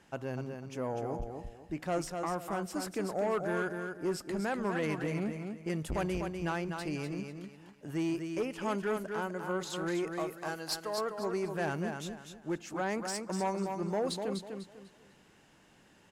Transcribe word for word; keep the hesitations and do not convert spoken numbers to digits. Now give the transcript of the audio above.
Joe, because, because our Franciscan, Franciscan order is commemorating in twenty nineteen the eight hundredth anniversary of an historical event which ranks among the most important